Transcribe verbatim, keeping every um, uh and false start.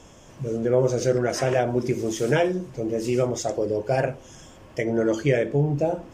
donde vamos a hacer una sala multifuncional, donde allí vamos a colocar tecnología de punta,